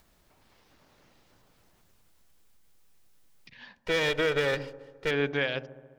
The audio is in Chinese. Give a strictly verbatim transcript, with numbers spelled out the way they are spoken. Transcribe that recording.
对对对对对对，